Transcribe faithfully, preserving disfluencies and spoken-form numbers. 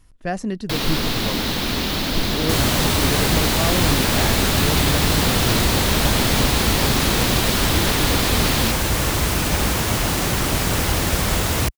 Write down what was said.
Fasten it to the tube component.